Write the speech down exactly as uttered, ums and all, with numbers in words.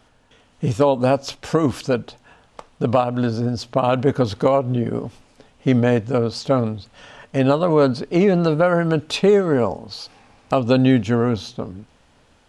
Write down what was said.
He thought that's proof that the Bible is inspired, because God knew he made those stones. In other words, even the very materials of the New Jerusalem